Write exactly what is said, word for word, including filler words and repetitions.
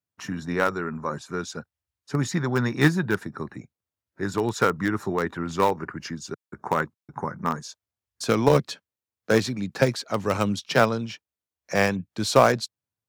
choose the other and vice versa. So we see that when there is a difficulty, there's also a beautiful way to resolve it, which is uh, quite quite nice. So Lot basically takes Avraham's challenge and decides